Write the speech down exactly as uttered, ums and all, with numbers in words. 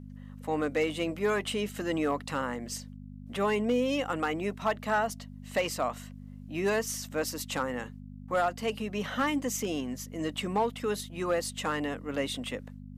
former Beijing bureau chief for the New York Times. Join me on my new podcast, Face Off, U S versus China, where I'll take you behind the scenes in the tumultuous U S China relationship.